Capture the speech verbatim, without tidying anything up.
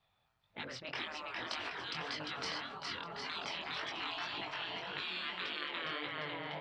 It was becoming more difficult to